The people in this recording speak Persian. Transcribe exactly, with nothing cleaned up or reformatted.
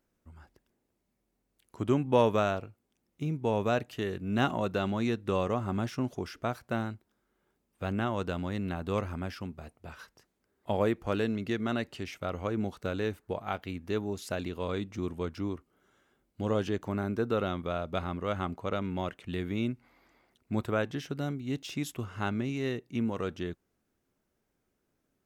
اومد. کدوم باور؟ این باور که نه آدمای دارا همشون خوشبختن و نه آدمای ندار همشون بدبخت. آقای پالن میگه من از کشورهای مختلف با عقیده و سلیقه‌های جور و جور مراجعه کننده دارم و به همراه همکارم مارک لوین متوجه شدم یه چیز تو همه این مراجعه